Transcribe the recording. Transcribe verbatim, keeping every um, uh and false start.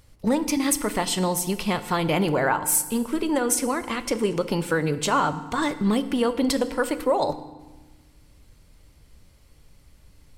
LinkedIn has professionals you can't find anywhere else, including those who aren't actively looking for a new job, but might be open to the perfect role.